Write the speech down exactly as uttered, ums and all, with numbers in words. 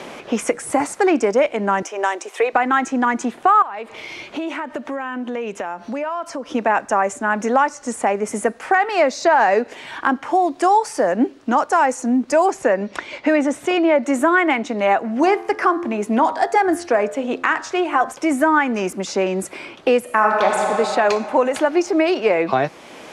He successfully did it in nineteen ninety-three. By nineteen ninety-five, he had the brand leader. We are talking about Dyson. I'm delighted to say this is a premiere show, and Paul Dawson, not Dyson, Dawson, who is a senior design engineer with the companies, not a demonstrator, he actually helps design these machines, is our guest for the show. And Paul, it's lovely to meet you. Hi.